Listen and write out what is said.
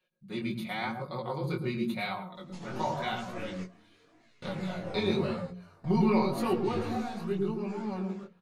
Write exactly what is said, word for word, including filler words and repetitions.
Baby calf? I thought it was baby cow. They're called calves, right? Anyway, moving on. So what has been going on